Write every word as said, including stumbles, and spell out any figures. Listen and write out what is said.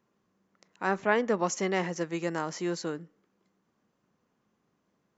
I am flying to Bosnia has a vegan now see you soon